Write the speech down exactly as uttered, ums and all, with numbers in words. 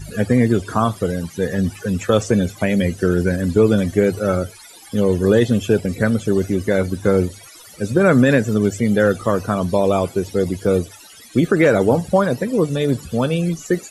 I think it's just confidence and, and trusting his playmakers and, and building a good, uh, you know, relationship and chemistry with these guys, because it's been a minute since we've seen Derek Carr kind of ball out this way, because we forget at one point, I think it was maybe twenty sixteen